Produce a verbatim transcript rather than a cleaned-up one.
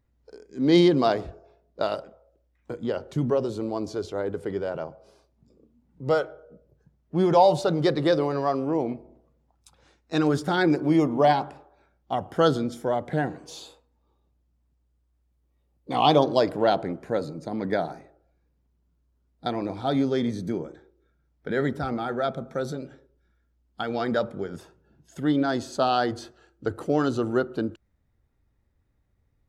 Me and my, uh, yeah, two brothers and one sister. I had to figure that out. But we would all of a sudden get together in one room, and it was time that we would wrap our presents for our parents. Now, I don't like wrapping presents. I'm a guy. I don't know how you ladies do it, but every time I wrap a present, I wind up with three nice sides, the corners are ripped in